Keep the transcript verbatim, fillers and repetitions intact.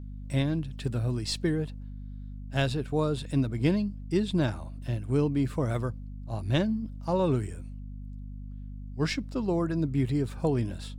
and to the Holy Spirit, as it was in the beginning, is now, and will be forever. Amen. Alleluia. Worship the Lord in the beauty of holiness.